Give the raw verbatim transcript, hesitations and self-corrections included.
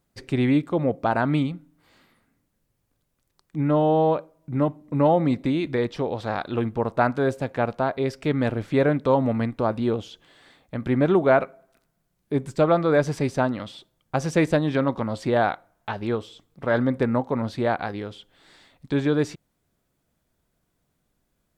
escribí como para mí, no, no, no omití, de hecho, o sea, lo importante de esta carta es que me refiero en todo momento a Dios. En primer lugar, te estoy hablando de hace seis años. Hace seis años yo no conocía a Dios, realmente no conocía a Dios. Entonces yo decía,